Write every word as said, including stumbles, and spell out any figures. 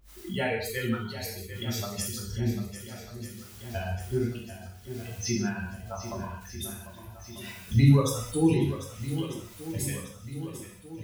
järjestelmällisesti ja statistisesti pyrkitään etsimään tapaa. Viulasta tuli, viulasta tuli, viulasta tuli.